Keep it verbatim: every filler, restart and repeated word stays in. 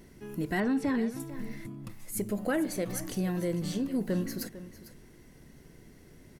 n'est pas un service. C'est pourquoi le service client d'Engie vous permet de souscrire